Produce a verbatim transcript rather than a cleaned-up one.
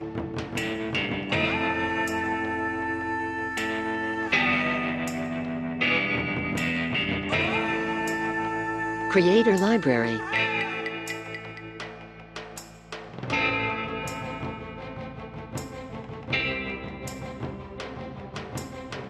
Creator Library.